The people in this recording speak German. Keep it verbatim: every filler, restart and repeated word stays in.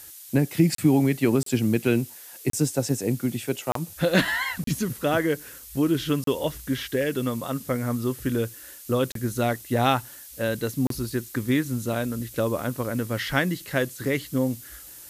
ne, Kriegsführung mit juristischen Mitteln. Ist es das jetzt endgültig für Trump? Diese Frage wurde schon so oft gestellt und am Anfang haben so viele Leute gesagt, ja, äh, das muss es jetzt gewesen sein und ich glaube einfach eine Wahrscheinlichkeitsrechnung